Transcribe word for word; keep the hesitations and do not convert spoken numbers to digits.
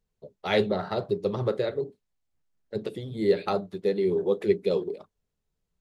قاعد مع حد، انت مهما تعمل انت في حد تاني واكل الجو يعني.